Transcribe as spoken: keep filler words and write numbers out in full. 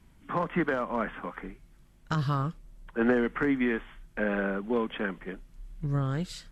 Partly about ice hockey. Uh-huh. And they're a previous uh, world champion. Right.